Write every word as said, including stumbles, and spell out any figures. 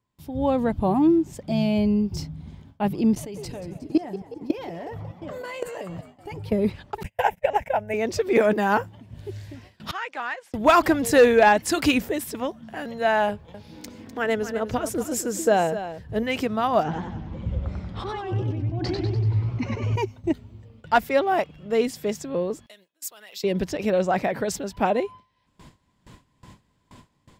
Four rip-ons and I've M C'd two. Yeah, yeah, yeah. Amazing. Thank you. I feel like I'm the interviewer now. Hi guys, welcome to uh, Tuki Festival, and uh, my name is Mel Parsons. This is uh, Anika Moa. Hi everybody. I feel like these festivals, and this one actually in particular, is like our Christmas party.